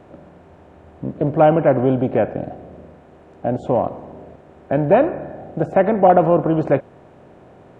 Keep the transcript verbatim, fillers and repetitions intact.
employment at will भी कहते हैं, and so on. And then the second part of our previous lecture